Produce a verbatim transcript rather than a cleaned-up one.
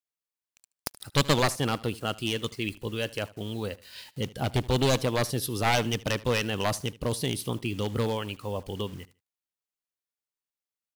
A toto vlastne na tých, na tých jednotlivých podujatiach funguje. A tie podujatia vlastne sú vzájomne prepojené vlastne prostredníctvom tých dobrovoľníkov a podobne.